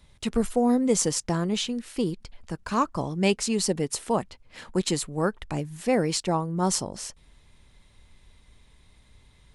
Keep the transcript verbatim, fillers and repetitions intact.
To perform this astonishing feat, the cockle makes use of its foot, which is worked by very strong muscles.